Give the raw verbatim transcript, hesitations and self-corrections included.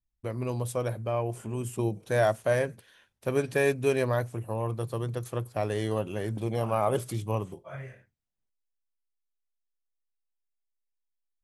بيعملوا مصالح بقى وفلوس وبتاع، فاهم؟ طب انت ايه الدنيا معاك في الحوار ده؟ طب انت اتفرجت على ايه ولا ايه الدنيا؟ ما عرفتش برضو.